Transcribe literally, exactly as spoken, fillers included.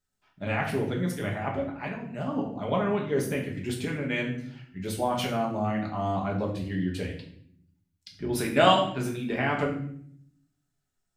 an actual thing that's going to happen? I don't know. I want to know what you guys think. If you're just tuning in, you're just watching online, uh, I'd love to hear your take. People say, no, doesn't need to happen.